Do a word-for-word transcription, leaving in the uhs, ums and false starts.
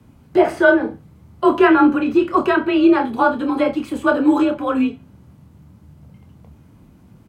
Personne, aucun homme politique, aucun pays n'a le droit de demander à qui que ce soit de mourir pour lui.